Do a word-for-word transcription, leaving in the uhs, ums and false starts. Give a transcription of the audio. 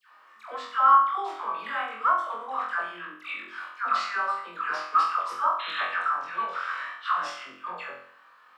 こうしたトークの依頼がこのふたりいるっていう、なんか幸せに暮らしましたとかみたいな感じの話の